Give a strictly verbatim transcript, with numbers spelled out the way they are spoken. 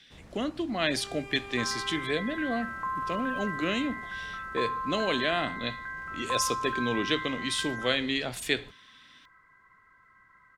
Quanto mais competências tiver, melhor. Então é um ganho, é, não olhar, né, essa tecnologia, quando isso vai me afetar.